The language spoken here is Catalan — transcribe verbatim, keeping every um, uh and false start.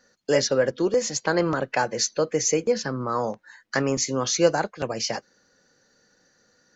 Les obertures estan emmarcades totes elles amb maó, amb insinuació d'arc rebaixat.